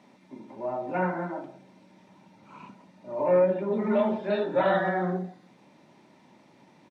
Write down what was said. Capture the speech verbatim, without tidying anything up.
Voilà, redoublons ce vin.